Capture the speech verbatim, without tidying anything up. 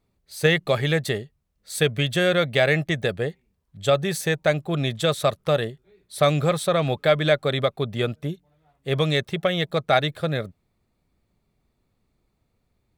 ସେ କହିଲେ ଯେ ସେ ବିଜୟର ଗ୍ୟାରେଣ୍ଟି ଦେବେ ଯଦି ସେ ତାଙ୍କୁ ନିଜ ସର୍ତ୍ତରେ ସଂଘର୍ଷର ମୁକାବିଲା କରିବାକୁ ଦିଅନ୍ତି ଏବଂ ଏଥିପାଇଁ ଏକ ତାରିଖ ନିର୍ଦ୍ଧାରଣ କରନ୍ତି ।